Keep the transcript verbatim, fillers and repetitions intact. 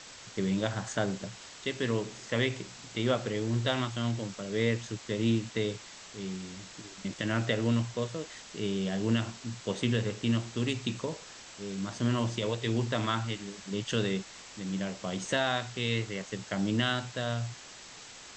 te vengas a Salta. Che, pero sabes que te iba a preguntar más o menos como para ver, sugerirte, eh, mencionarte algunas cosas, eh, algunos posibles destinos turísticos, eh, más o menos si a vos te gusta más el, el hecho de, de mirar paisajes, de hacer caminatas.